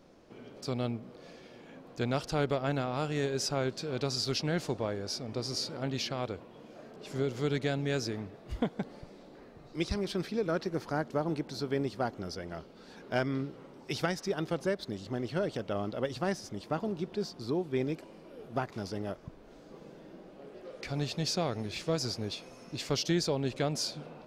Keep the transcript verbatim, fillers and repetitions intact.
Sondern der Nachteil bei einer Arie ist halt, dass es so schnell vorbei ist. Und das ist eigentlich schade. Ich würde, würde gern mehr singen. Mich haben jetzt schon viele Leute gefragt, warum gibt es so wenig Wagner-Sänger? Ähm, ich weiß die Antwort selbst nicht. Ich meine, ich höre euch ja dauernd, aber ich weiß es nicht. Warum gibt es so wenig Wagner-Sänger? Kann ich nicht sagen. Ich weiß es nicht. Ich verstehe es auch nicht ganz.